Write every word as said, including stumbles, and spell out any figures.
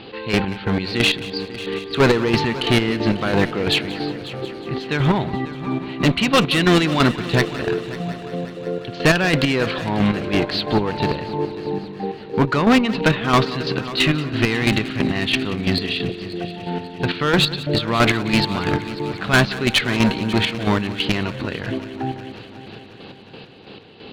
haven for musicians. It's where they raise their kids and buy their groceries. It's their home. And people generally want to protect that. It's that idea of home that we explore today. We're going into the houses of two very different Nashville musicians. The first is Roger Wiesmeyer, a classically trained English horn and piano player.